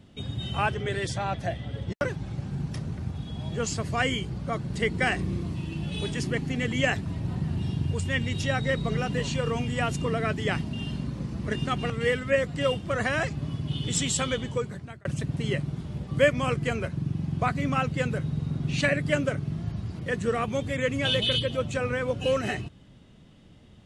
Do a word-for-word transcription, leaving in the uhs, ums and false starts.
आज मेरे साथ है। जो सफाई का ठेका है वो जिस व्यक्ति ने लिया है उसने नीचे आके बांग्लादेशी और रोहिंग्यास को लगा दिया है और इतना बड़ा रेलवे के ऊपर है, किसी समय भी कोई घटना घट सकती है। वेब मॉल के अंदर, बाकी मॉल के अंदर, शहर के अंदर ये जुराबों की रेडियां लेकर के जो चल रहे हैं वो कौन है?